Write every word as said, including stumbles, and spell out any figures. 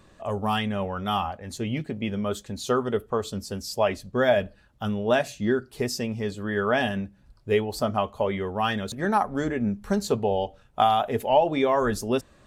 a rhino or not. And so you could be the most conservative person since sliced bread. Unless you're kissing his rear end, they will somehow call you a rhino. So you're not rooted in principle uh, if all we are is listening.